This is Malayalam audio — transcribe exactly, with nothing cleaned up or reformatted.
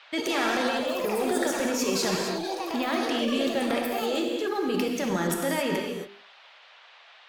ഇതൊക്കെയാണല്ലേ ലോകകപ്പിന് ശേഷം ഞാൻ ടി വിയിൽ കണ്ട ഏറ്റവും മികച്ച മത്സരമായത്.